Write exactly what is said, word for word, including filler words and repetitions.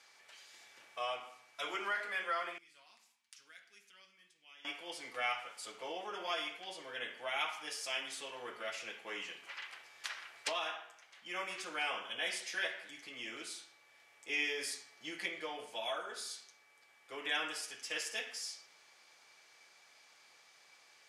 Um, I wouldn't recommend rounding these off. Directly throw them into y equals and graph it. So go over to y equals and we're going to graph this sinusoidal regression equation. But you don't need to round. A nice trick you can use is you can go vars, go down to statistics,